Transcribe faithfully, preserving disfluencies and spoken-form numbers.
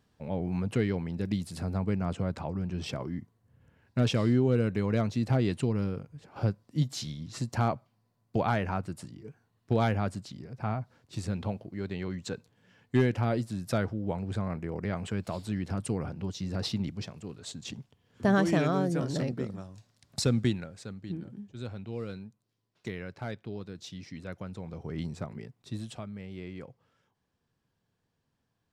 哦，我们最有名的例子常常被拿出来讨论就是小玉。那小玉为了流量，其实他也做了很一集是他不爱他自己了，不爱他自己了，他其实很痛苦，有点忧郁症，因为他一直在乎网络上的流量，所以导致于他做了很多其实他心里不想做的事情。但他想要有那个生病了，生病了，嗯、就是很多人给了太多的期许在观众的回应上面，其实传媒也有。